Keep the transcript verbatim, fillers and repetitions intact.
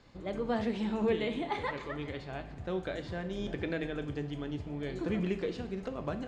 Lagu baru yang boleh. Yang komen Kak Aisyah. Kita tahu Kak Aisyah ni terkenal dengan lagu Janji Manis semua kan. Tapi bila Kak Aisyah kita tahu banyak